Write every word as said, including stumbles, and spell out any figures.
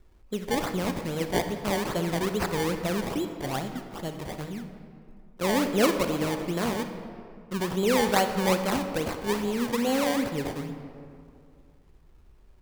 Is this no favourite because somebody destroyed some sweet boy? Said the sun. There ain't nobody knows to know, and as near as I can make out there's three means in their own history.